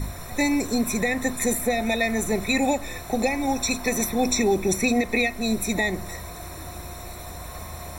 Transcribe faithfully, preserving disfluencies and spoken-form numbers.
Инцидентът с Малена Замфирова. Кога научихте за случилото се и неприятния инцидент?